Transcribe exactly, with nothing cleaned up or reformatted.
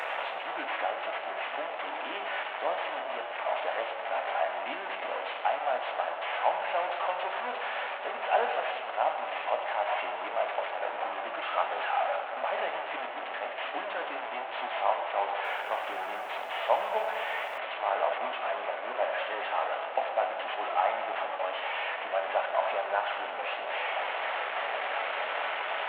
Hügelgesellschaft punkt de. Dort sehen Sie jetzt auf der rechten Seite einen Link, der euch einmal zu meinem Soundcloud-Konto führt. Da gibt es alles, was ich im Rahmen dieses Podcasts hier jemals aus meiner Ukulele geschrammelt habe. Weiterhin findet ihr direkt unter dem Link zu Soundcloud noch den Link zum Songbook, das ich mal auf Wunsch einiger Hörer erstellt habe. Offenbar gibt es wohl einige von euch, die meine Sachen auch gerne nachspielen möchten.